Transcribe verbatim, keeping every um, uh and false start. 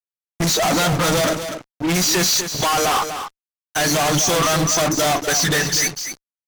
His other brother, Ulysses Bala, has also run for the presidency.